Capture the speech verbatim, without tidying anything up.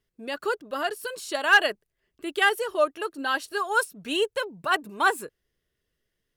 مےٚ کھوٚت بہر سُنٛد شرارت تکیاز ہوٹلک ناشتہٕ اوس بی تہٕ بد مزٕ۔